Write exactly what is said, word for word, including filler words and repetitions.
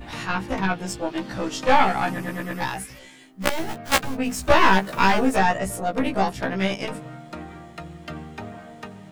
have to have this woman, Coach Dar, on your cast. Then a couple weeks back, I was at a celebrity golf tournament in